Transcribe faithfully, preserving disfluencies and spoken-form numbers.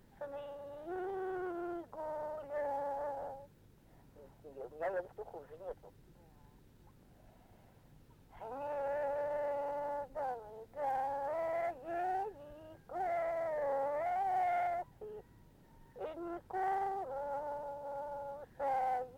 Снегуля. У меня никто хуже нету.